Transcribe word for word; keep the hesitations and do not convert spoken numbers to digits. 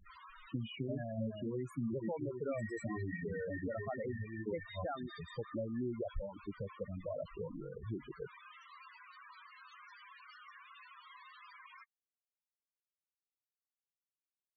Då kommer drömsamhet i alla fall i texten kopplar nya barn till texten bara från huvudet.